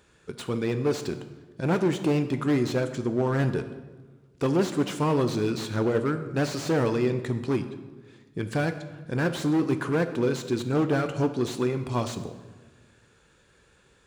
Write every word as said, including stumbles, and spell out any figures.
It's when they enlisted, and others gained degrees after the war ended. The list which follows is, however, necessarily incomplete. In fact, an absolutely correct list is no doubt hopelessly impossible.